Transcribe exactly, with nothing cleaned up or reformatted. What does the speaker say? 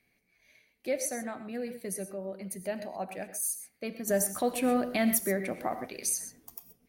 Gifts are not merely physical, incidental objects, they possess cultural and spiritual properties.